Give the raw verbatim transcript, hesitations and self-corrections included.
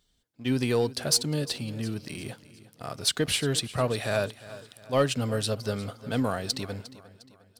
knew the Old Testament, he knew the uh, the scriptures, he probably had large numbers of them memorized even.